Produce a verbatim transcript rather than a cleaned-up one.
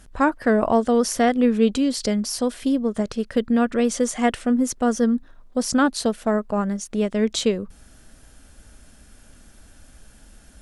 Parker, although sadly reduced and so feeble that he could not raise his head from his bosom, was not so far gone as the other two.